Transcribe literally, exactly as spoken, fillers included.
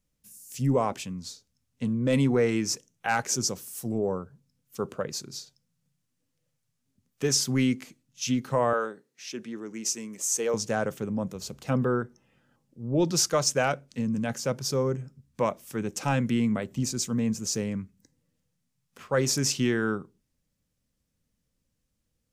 few options, in many ways acts as a floor for prices. This week, G C A R should be releasing sales data for the month of September. We'll discuss that in the next episode, but for the time being, my thesis remains the same. Prices here